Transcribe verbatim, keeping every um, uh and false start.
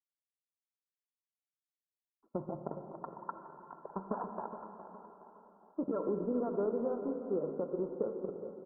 Não, Os Vingadores eu assisti, acho que é por isso que eu sei.